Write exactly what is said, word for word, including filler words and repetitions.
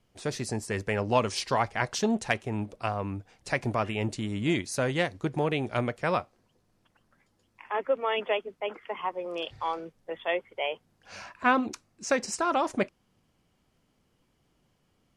especially since there's been a lot of strike action taken um, taken by the N T E U. So, yeah, good morning, uh, Michaela. Uh, good morning, Jacob. Thanks for having me on the show today. Um, so to start off, Michaela,